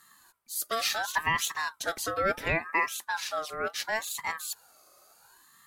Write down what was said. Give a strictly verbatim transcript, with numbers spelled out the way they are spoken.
Species this takes into account are species richness and